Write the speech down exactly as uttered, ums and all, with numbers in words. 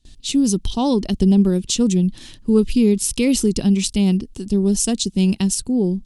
She was appalled at the number of children who appeared scarcely to understand that there was such a thing as school.